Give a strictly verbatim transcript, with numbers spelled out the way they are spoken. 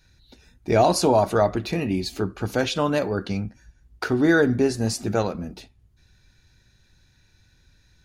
They also offer opportunities for professional networking, career and business development.